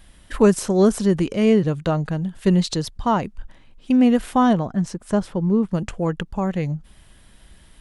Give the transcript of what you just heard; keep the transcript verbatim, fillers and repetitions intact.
who had solicited the aid of Duncan, finished his pipe, he made a final and successful movement toward departing.